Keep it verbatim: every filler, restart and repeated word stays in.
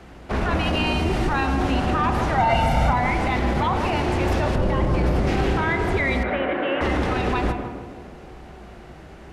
Coming in from the pasteurized part, and welcome to Sophie Atkins Farms here in Saint